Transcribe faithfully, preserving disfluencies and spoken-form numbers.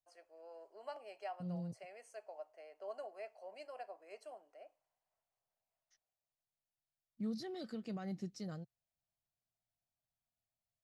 가지고 음악 얘기하면 너무 음, 재밌을 것 같아. 너는 왜 거미 노래가 왜 좋은데? 요즘에 그렇게 많이 듣진 않,